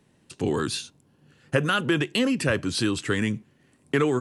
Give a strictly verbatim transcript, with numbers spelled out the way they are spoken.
force had not been to any type of SEALs training in over